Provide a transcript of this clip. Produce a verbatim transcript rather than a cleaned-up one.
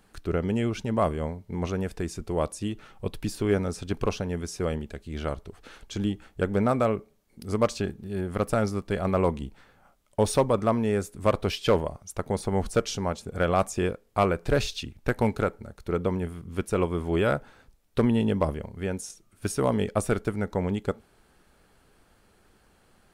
które mnie już nie bawią, może nie w tej sytuacji, odpisuję na zasadzie proszę nie wysyłaj mi takich żartów. Czyli jakby nadal, zobaczcie, wracając do tej analogii, osoba dla mnie jest wartościowa, z taką osobą chcę trzymać relacje, ale treści, te konkretne, które do mnie wycelowywuje, to mnie nie bawią, więc wysyłam jej asertywny komunikat,